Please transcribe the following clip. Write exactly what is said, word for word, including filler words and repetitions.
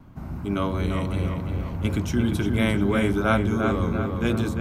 you know, and, and, and contribute to the game the ways that I do. Uh, that just